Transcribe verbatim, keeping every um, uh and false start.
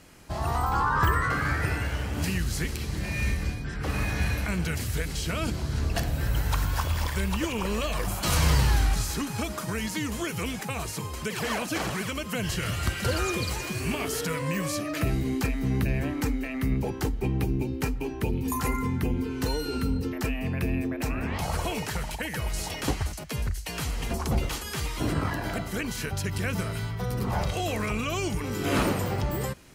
Music and adventure? Then you'll love Super Crazy Rhythm Castle, the chaotic rhythm adventure. Master music. Conquer chaos. Adventure together or alone.